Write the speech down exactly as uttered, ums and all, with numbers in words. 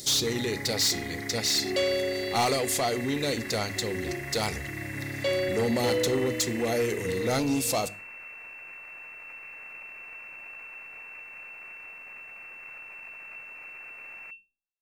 Shele tasile tasi. Ala ufai wina itanto mitalo. Loma to tuwae olangi fa.